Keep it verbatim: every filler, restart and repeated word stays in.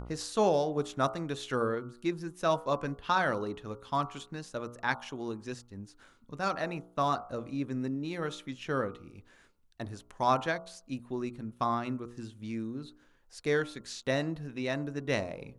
His soul, which nothing disturbs, gives itself up entirely to the consciousness of its actual existence without any thought of even the nearest futurity, and his projects, equally confined with his views, scarce extend to the end of the day,